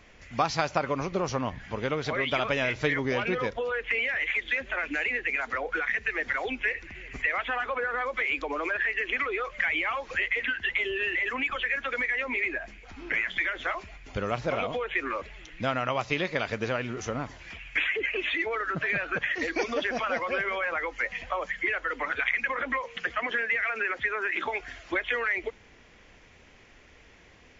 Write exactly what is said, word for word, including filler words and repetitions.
¿Vas a estar con nosotros o no? Porque es lo que se Oye, pregunta yo, la peña del Facebook y del Twitter. No lo puedo decir ya, es que estoy hasta las narices de que la, la gente me pregunte, ¿te vas a la COPE, te vas a la COPE? Y como no me dejáis decirlo, yo callado, es el, el único secreto que me he callado en mi vida. Pero ya estoy cansado. Pero lo has cerrado. No puedo decirlo. No, no, no vaciles, que la gente se va a ilusionar. Sí, bueno, no te creas, el mundo se para cuando yo me voy a la COPE. Vamos, mira, pero por, la gente, por ejemplo, estamos en el día grande de las fiestas de Gijón, voy a hacer una encuesta.